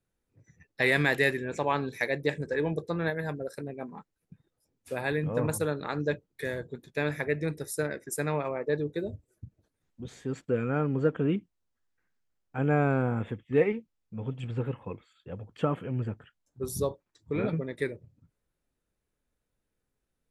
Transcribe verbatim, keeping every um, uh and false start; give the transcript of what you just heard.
ايام اعدادي، لان طبعا الحاجات دي احنا تقريبا بطلنا نعملها لما دخلنا جامعه. فهل انت اه. مثلا عندك آه، كنت بتعمل الحاجات دي وانت في سنة في ثانوي او اعدادي وكده؟ بص يا اسطى، يعني انا المذاكره دي، انا في ابتدائي ما كنتش بذاكر خالص، يعني ما كنتش اعرف ايه المذاكره. بالظبط، كلنا تمام. كنا كده.